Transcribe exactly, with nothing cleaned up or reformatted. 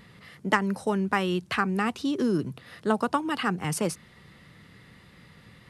ดันคนไปทำหน้าที่อื่นเราก็ต้องมาทำ assess